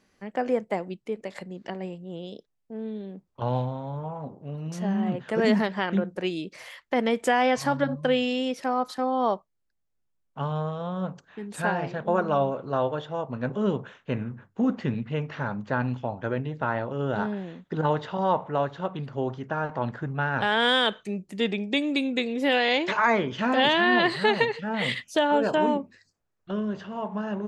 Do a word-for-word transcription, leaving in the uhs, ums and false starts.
ก็เรียนแต่วิทย์เรียนแต่คณิตอะไรอย่างนี้อืมอ๋ออืใช่มก็เลยเฮ้ยห่างจริงๆดนตรีแต่ในใจอะอ๋อ ชอบดนตรีชอบชอบอ๋อใช่เป็นสายใช่เพอืมราะว่าเราเราก็ชอบเหมือนกันเออเห็นพูดถึงเพลงถามจันของทเวนตี้ไฟเอออือ่ะคือมเราชอบเราชอบอินโทรกีตาร์ตอนขึ้นมากอ่าดึงดึงดึงดึงดึงดึงใช่ไหมใช่ใช่อ่า ใช่ใช่ใช่ ชอก็แบบอุ้ยบชอบเออชอบมากรู้